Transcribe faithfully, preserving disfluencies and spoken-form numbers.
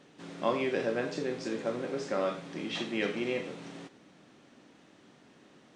all you that have entered into the covenant with God, that you should be obedient